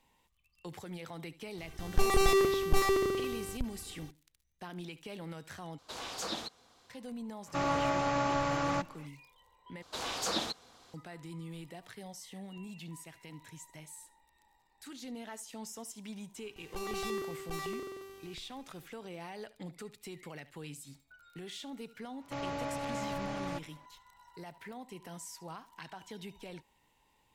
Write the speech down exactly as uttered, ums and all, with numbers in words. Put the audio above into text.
au premier rang desquels la tendresse et l'attachement, et les émotions, parmi lesquelles on notera en prédominance de la joie et de la mélancolie, mais ne sont pas dénuées d'appréhension ni d'une certaine tristesse. Toute génération, sensibilité et origine confondues, les chantres floréales ont opté pour la poésie. Le chant des plantes est exclusivement lyrique. La plante est un soi à partir duquel